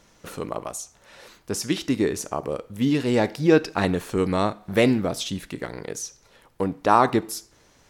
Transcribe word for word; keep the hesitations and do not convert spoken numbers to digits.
Firma was. Das Wichtige ist aber, wie reagiert eine Firma, wenn was schiefgegangen ist? Und da gibt es